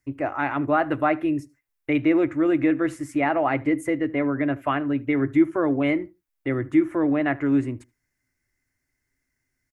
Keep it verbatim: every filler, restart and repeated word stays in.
think uh, I, I'm glad the Vikings, they, they looked really good versus Seattle. I did say that they were going to finally, they were due for a win. They were due for a win after losing